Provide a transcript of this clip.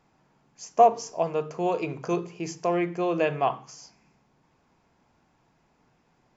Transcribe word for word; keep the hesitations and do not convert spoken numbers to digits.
stops on the tour include historical landmarks